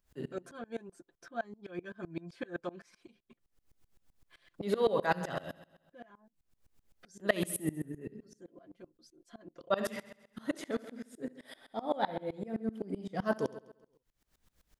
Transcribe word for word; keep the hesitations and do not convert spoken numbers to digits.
我这里面突然有一个很明确的东西。你说我刚讲的？对啊，不是类似是不是？不是，完全不是，差很多。完全完全不是。然后后来人用又不一定需要它多。